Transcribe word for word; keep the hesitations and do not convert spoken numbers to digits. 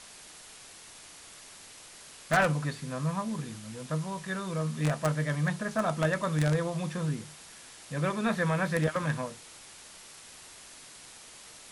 Claro, porque si no nos aburrimos. Yo tampoco quiero durar. Y aparte que a mí me estresa la playa cuando ya debo muchos días. Yo creo que una semana sería lo mejor.